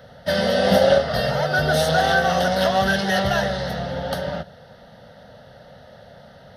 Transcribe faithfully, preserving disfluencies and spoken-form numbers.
I remember standing on the corner at midnight.